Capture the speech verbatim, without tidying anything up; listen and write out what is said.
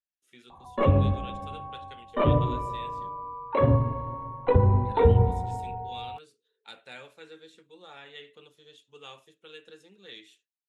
Fiz o curso de inglês durante toda praticamente a minha adolescência. Era um curso de cinco anos até eu fazer vestibular. E aí, quando eu fiz vestibular, eu fiz para letras em inglês.